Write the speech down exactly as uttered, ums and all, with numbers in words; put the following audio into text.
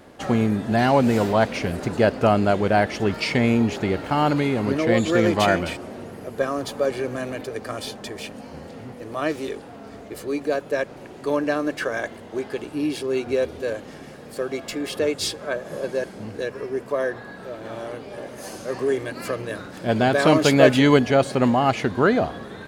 between now and the election to get done that would actually change the economy and would you know change really the environment? Changed? A balanced budget amendment to the Constitution. In my view, if we got that going down the track, we could easily get the thirty-two states uh, that that required uh, agreement from them. And that's something budget. that you and Justin Amash agree on.